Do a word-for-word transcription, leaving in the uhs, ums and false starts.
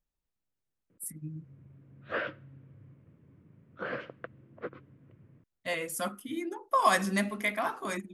Sim. É, só que não pode, né? Porque é aquela coisa.